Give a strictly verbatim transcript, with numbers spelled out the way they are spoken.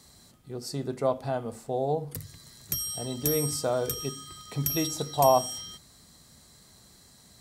you'll see the drop hammer fall, and in doing so it completes the path